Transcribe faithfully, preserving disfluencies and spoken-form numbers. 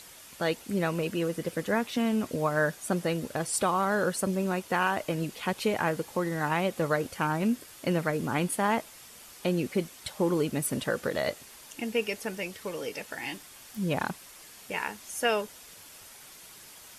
like, you know, maybe it was a different direction or something, a star or something like that, and you catch it out of the corner of your eye at the right time, in the right mindset, and you could totally misinterpret it. And think it's something totally different. Yeah. Yeah. So